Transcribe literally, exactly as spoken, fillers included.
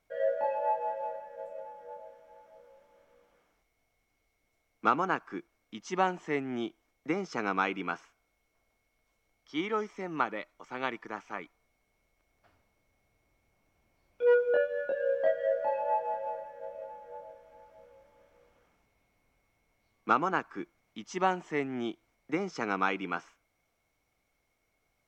まもなくいちばん線に電車が参ります。黄色い線までお下がりください。まもなくいちばん線に電車が参ります。